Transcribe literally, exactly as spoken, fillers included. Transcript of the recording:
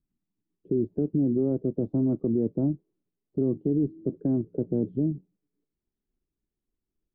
Czy istotnie była to ta sama kobieta, którą kiedyś spotkałem w katedrze?